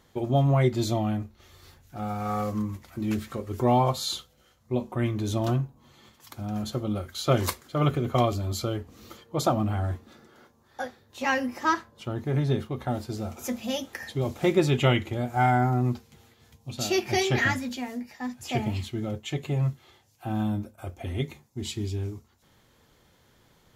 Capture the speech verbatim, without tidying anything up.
a one-way design, um, and you've got the grass block green design. Uh, let's have a look. So let's have a look at the cards then. So what's that one, Harry? A Joker. Joker. Who's this? What character is that? It's a pig. So we've got a pig as a Joker, and what's that? Chicken, a chicken as a Joker too. Chicken. So we've got a chicken and a pig, which is a